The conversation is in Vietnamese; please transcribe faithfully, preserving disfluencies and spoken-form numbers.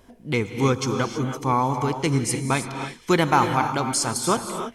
để vừa chủ động ứng phó với tình hình dịch bệnh, vừa đảm bảo hoạt động sản xuất,